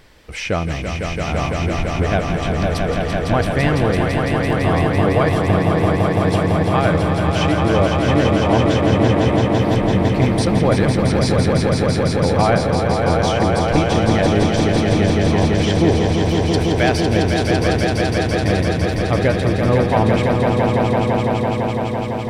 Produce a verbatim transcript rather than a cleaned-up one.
Shawnee. We have mentioned that. My family, my wife, my child, she grew up in and became somewhat infamous in Ohio. She was teaching at school. It's fascinating. I've got to know Amish.